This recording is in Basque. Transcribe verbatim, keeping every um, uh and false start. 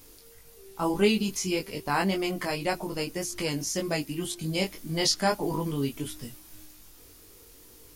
Aurreiritziek eta han-hemenka irakur daitezkeen zenbait iruzkinek neskak urrundu dituzte.